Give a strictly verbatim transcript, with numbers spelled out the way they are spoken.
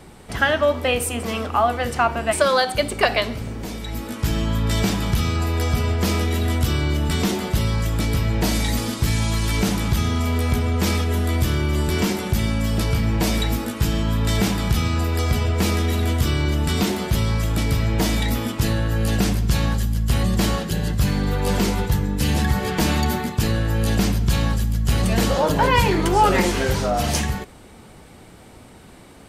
Ton of Old Bay seasoning all over the top of it. So let's get to cooking. Hey, water.